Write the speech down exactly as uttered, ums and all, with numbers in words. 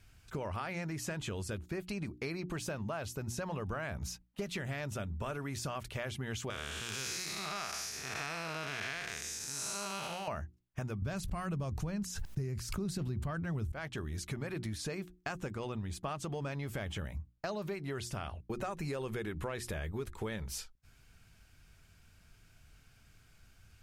Score high-end essentials at fifty to eighty percent less than similar brands. Get your hands on buttery soft cashmere sweaters. And the best part about Quince, they exclusively partner with factories committed to safe, ethical, and responsible manufacturing. Elevate your style without the elevated price tag with Quince.